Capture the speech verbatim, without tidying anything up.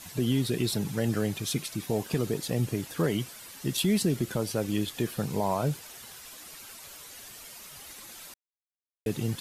the user isn't rendering to sixty-four kilobits M P three, it's usually because they've used different live into